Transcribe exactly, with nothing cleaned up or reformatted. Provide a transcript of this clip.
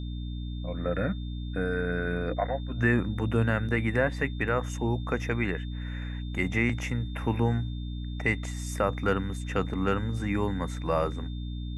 oralara. Ee, ama bu de, bu dönemde gidersek biraz soğuk kaçabilir. Gece için tulum, teçhizatlarımız, çadırlarımız iyi olması lazım.